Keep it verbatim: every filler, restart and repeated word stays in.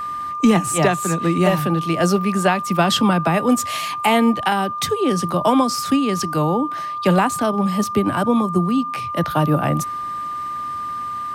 Yes, yes, definitely. Yeah. Definitely. Also wie gesagt, sie war schon mal bei uns. And uh, two years ago, almost three years ago, your last album has been Album of the Week at Radio eins.